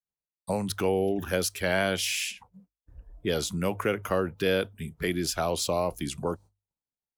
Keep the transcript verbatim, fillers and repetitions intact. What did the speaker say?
owns gold, has cash. He has no credit card debt. He paid his house off. He's worked